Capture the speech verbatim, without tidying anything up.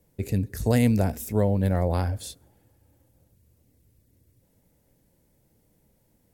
they can claim that throne in our lives.